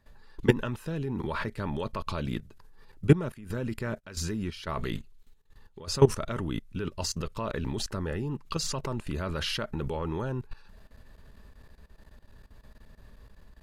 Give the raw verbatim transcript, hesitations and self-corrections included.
من أمثال وحكم وتقاليد بما في ذلك الزي الشعبي. وسوف أروي للأصدقاء المستمعين قصة في هذا الشأن بعنوان